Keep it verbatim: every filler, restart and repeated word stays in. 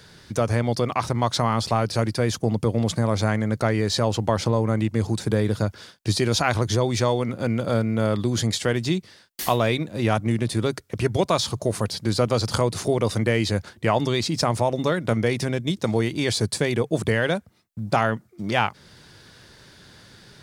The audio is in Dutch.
dat Hamilton achter Max zou aansluiten, zou die twee seconden per ronde sneller zijn. En dan kan je zelfs op Barcelona niet meer goed verdedigen. Dus dit was eigenlijk sowieso een, een, een uh, losing strategy. Alleen, ja, nu natuurlijk heb je Bottas gekofferd. Dus dat was het grote voordeel van deze. Die andere is iets aanvallender. Dan weten we het niet. Dan word je eerste, tweede of derde. Daar, ja...